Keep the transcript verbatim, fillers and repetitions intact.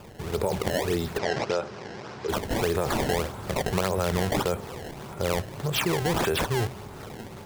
the bottom part of the top there. Leave that boy. Come out there, no, so, hell, not sure what it is. Ooh.